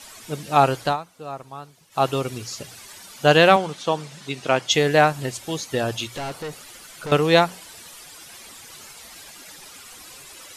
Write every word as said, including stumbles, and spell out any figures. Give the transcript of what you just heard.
îmi arăta că Armand adormise. Dar era un somn dintre acelea nespus de agitate, căruia